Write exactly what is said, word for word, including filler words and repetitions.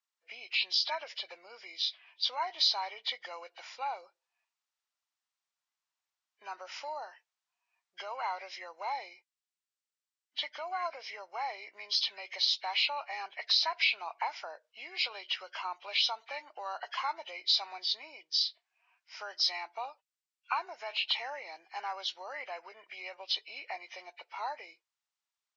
beach instead of to the movies, so I decided to go with the flow. Number four, go out of your way. To go out of your way means to make a special and exceptional effort, usually to accomplish something or accommodate someone's needs. For example, I'm a vegetarian and I was worried I wouldn't be able to eat anything at the party.